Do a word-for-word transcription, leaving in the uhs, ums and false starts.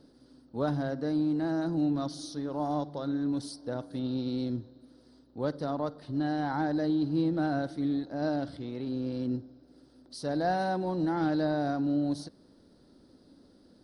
وهديناهما الصراط المستقيم وتركنا عليهما في الآخرين. سلام على موسى